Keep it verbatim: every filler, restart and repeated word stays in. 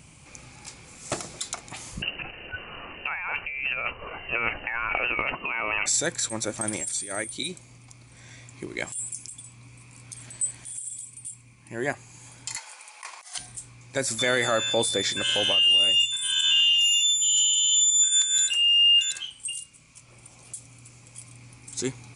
Six, once I find the F C I key. Here we go. Here we go. That's a very hard pull station to pull, by the way. See?